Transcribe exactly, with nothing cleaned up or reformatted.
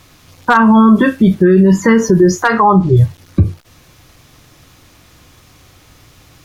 Parents depuis peu ne cessent de s'agrandir.